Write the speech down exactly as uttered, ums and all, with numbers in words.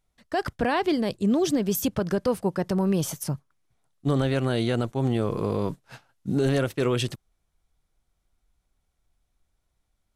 Как правильно и нужно вести подготовку к этому месяцу? Ну, наверное, я напомню, наверное, в первую очередь,